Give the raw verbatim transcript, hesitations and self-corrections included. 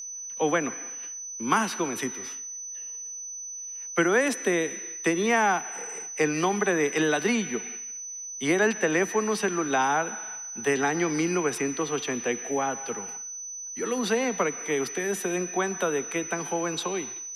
O bueno, más jovencitos. Pero este tenía el nombre de El Ladrillo y era el teléfono celular del año mil novecientos ochenta y cuatro. Yo lo usé para que ustedes se den cuenta de qué tan joven soy.